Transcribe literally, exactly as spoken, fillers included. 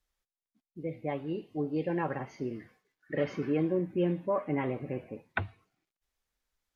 Desde allí huyeron a Brasil, residiendo un tiempo en Alegrete.